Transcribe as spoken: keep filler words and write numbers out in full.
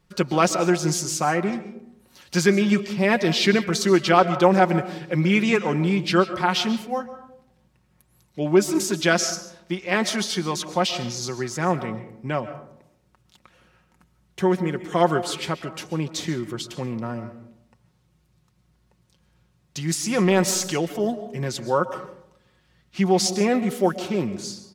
to bless others in society? Does it mean you can't and shouldn't pursue a job you don't have an immediate or knee-jerk passion for? Well, wisdom suggests the answers to those questions is a resounding no. Turn with me to Proverbs chapter twenty-two, verse twenty-nine. Do you see a man skillful in his work? He will stand before kings.